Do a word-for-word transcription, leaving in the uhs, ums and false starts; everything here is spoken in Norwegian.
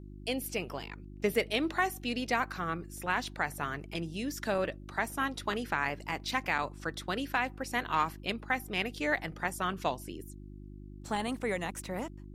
Instant glam. Visit impressbeauty.com slash presson and use code presson twenty-five at checkout for twenty-five percent off Impress manicure and press-on falsies. Planning for your next trip?